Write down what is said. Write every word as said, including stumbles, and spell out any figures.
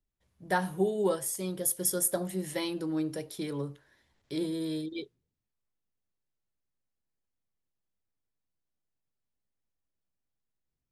da rua, assim, que as pessoas estão vivendo muito aquilo. E